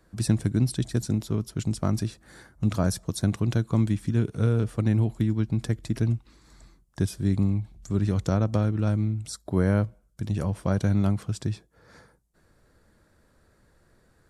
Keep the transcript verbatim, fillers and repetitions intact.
ein bisschen vergünstigt jetzt, sind so zwischen zwanzig und dreißig Prozent runtergekommen, wie viele äh, von den hochgejubelten Tech-Titeln. Deswegen würde ich auch da dabei bleiben. Square bin ich auch weiterhin langfristig.